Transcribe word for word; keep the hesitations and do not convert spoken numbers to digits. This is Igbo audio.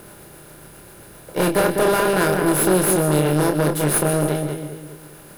Ị gatụla na ụsọ osimiri n'ụbọchị Sọnde?